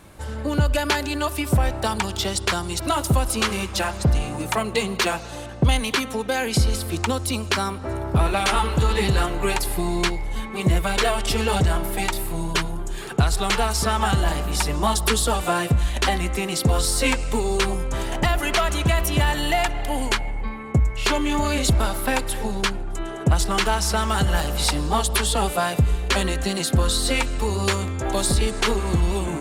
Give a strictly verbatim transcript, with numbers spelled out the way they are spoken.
Who no get mind, you know, if you fight them, no chest them. It's not for teenager, stay away from danger. Many people bury six feet, nothing come. All alhamdulillah, I'm grateful. We never doubt you, Lord, I'm faithful. As long as I'm alive, it's a must to survive. Anything is possible. Everybody get it Aleppo. Show me who is perfect who. As long as I'm alive, it's a must to survive. Anything is possible, possible.